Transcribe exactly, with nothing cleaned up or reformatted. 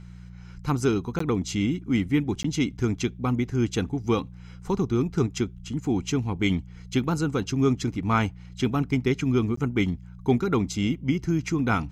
Tham dự có các đồng chí Ủy viên Bộ Chính trị, Thường trực Ban Bí thư Trần Quốc Vượng, Phó Thủ tướng Thường trực Chính phủ Trương Hòa Bình, Trưởng Ban Dân vận Trung ương Trương Thị Mai, Trưởng Ban Kinh tế Trung ương Nguyễn Văn Bình cùng các đồng chí Bí thư Trung ương Đảng,